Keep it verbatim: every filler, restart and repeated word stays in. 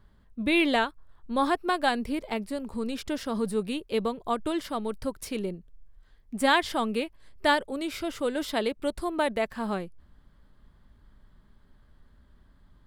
বিড়লা মহাত্মা গান্ধীর একজন ঘনিষ্ঠ সহযোগী এবং অটল সমর্থক ছিলেন, যাঁর সঙ্গে তাঁর ঊনিশশো ষোলো সালে প্রথমবার দেখা হয়।